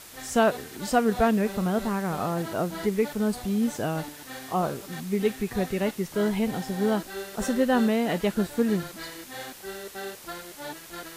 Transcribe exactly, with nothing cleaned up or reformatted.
så, så vil børnene jo ikke få madpakker, og, og det vil ikke få noget at spise, og, og vil ikke blive kørt de rigtige steder hen, og så videre. Og så det der med, at jeg kunne selvfølgelig